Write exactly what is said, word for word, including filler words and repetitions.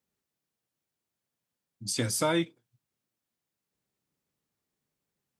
C S I.